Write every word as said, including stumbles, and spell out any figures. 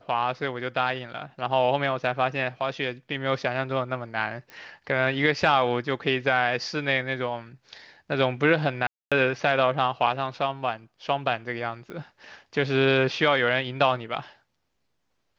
滑，所以我就答应了。然后后面我才发现滑雪并没有想象中的那么难，可能一个下午就可以在室内那种那种不是很难的赛道上滑上双板双板这个样子，就是需要有人引导你吧。